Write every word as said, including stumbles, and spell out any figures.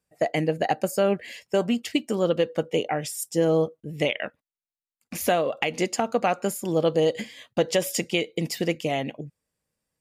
the end of the episode. They'll be tweaked a little bit, but they are still there. So I did talk about this a little bit, but just to get into it again,